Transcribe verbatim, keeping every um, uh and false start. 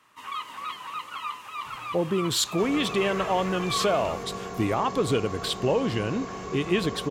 or being squeezed in on themselves. The opposite of explosion is explosion.